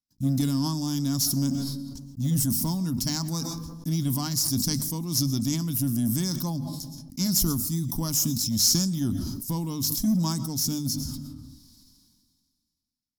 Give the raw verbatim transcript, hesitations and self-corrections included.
You can get an online estimate. Use your phone or tablet, any device to take photos of the damage of your vehicle. Answer a few questions. You send your photos to Michelson's.